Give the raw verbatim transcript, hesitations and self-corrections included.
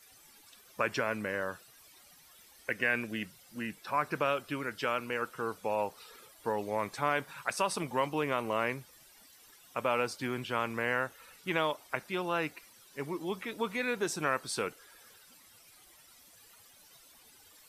by John Mayer. Again, we we talked about doing a John Mayer curveball for a long time. I saw some grumbling online about us doing John Mayer. You know, I feel like, and we'll get, we'll get into this in our episode.